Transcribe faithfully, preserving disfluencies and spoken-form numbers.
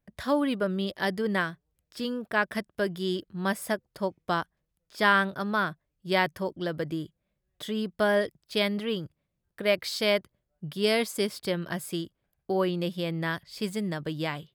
ꯊꯧꯔꯤꯕ ꯃꯤ ꯑꯗꯨꯅ ꯆꯤꯡ ꯀꯥꯈꯠꯄꯒꯤ ꯃꯁꯛ ꯊꯣꯛꯄ ꯆꯥꯡ ꯑꯃ ꯌꯥꯠꯊꯣꯛꯂꯕꯗꯤ triple chainring crankset gear system ꯑꯁꯤ ꯑꯣꯏꯅ ꯍꯦꯟꯅ ꯁꯤꯖꯤꯟꯅꯕ ꯌꯥꯏ꯫